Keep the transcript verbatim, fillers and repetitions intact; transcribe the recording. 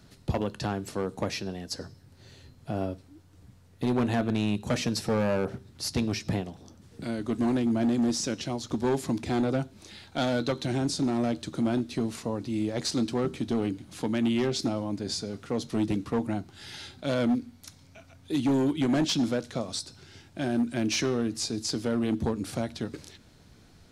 public time for question and answer. Uh, anyone have any questions for our distinguished panel? Uh, good morning. My name is uh, Charles Goubeau from Canada. Uh, Doctor Hansen, I'd like to commend you for the excellent work you're doing for many years now on this uh, crossbreeding program. Um, you, you mentioned vet cost, and, and sure, it's, it's a very important factor.